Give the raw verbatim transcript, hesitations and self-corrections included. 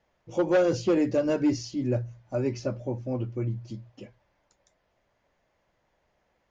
Le provincial est un imbécile avec sa profonde politique.